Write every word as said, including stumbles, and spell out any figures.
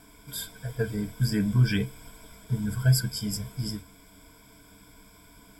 Elle avait épousé Baugé, une vraie sottise, disait-on.